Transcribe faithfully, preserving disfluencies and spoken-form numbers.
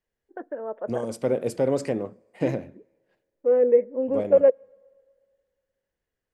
No va a pasar. No, espere- esperemos que no. Vale, un gusto Bueno, hablar